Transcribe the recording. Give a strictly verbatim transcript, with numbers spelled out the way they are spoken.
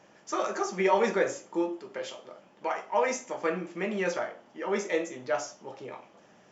so cause we always go and go to pet shop what but always for many years right it always ends in just walking out